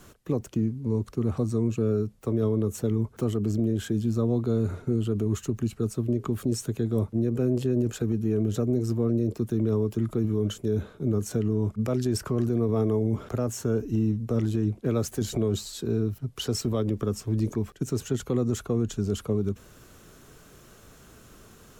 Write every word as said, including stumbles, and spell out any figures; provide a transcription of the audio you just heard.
plotki, które chodzą, że to miało na celu to, żeby zmniejszyć załogę, żeby uszczuplić pracowników. Nic takiego nie będzie, nie przewidujemy żadnych zwolnień. Tutaj miało tylko i wyłącznie na celu bardziej skoordynowaną pracę i bardziej elastyczność w przesuwaniu pracowników, czy to z przedszkola do szkoły, czy ze szkoły do...